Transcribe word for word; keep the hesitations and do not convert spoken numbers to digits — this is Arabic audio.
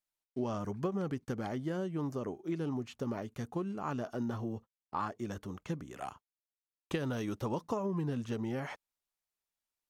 وربما بالتبعية ينظر إلى المجتمع ككل على أنه عائلة كبيرة. كان يتوقع من الجميع